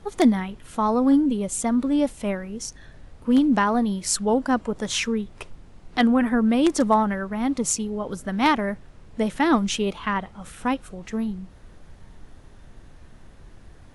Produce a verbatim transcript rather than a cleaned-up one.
of the night following the assembly of fairies, Queen Balanice woke up with a shriek, and when her maids of honor ran to see what was the matter, they found she had had a frightful dream.